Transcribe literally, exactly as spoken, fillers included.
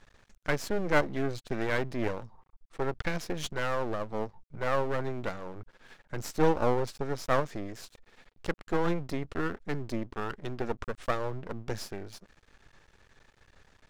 I soon got used to the ideal, for the passage now level, now running down, and still always to the southeast, kept going deeper and deeper into the profound abysses.